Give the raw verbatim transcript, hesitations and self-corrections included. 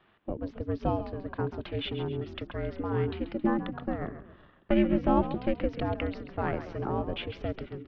What was the result of the consultation on Mister Gray's mind he did not declare, but he resolved to take his daughter's advice in all that she said to him